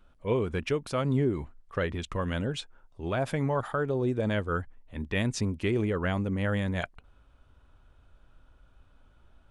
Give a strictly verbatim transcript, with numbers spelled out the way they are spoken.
"Oh, the joke's on you," cried his tormentors, laughing more heartily than ever and dancing gaily around the marionette.